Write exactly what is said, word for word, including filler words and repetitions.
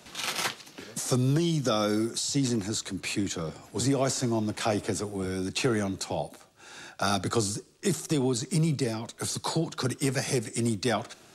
For me, though, seizing his computer was the icing on the cake, as it were, the cherry on top. Uh, because if there was any doubt, if the court could ever have any doubt,